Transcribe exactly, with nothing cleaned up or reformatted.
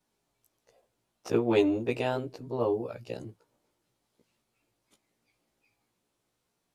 The wind began to blow again.